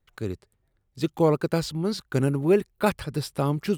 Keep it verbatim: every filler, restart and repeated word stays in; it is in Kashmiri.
کٔرتھ ز کولکتہ ہس منٛز کٕنن وٲلۍ کتھ حدس تام چھ